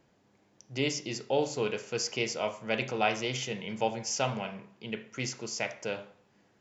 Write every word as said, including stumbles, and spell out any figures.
this is also the first case of radicalisation involving someone in the preschool sector